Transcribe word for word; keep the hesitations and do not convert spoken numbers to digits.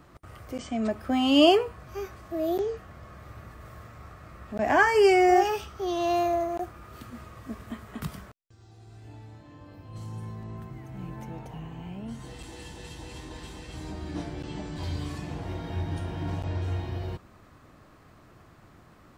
Do you say McQueen? McQueen. Where are you? Here.